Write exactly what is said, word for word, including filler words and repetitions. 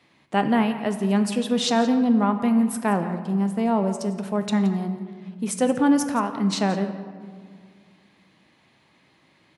That night, as the youngsters were shouting and romping and skylarking as they always did before turning in, he stood upon his cot and shouted,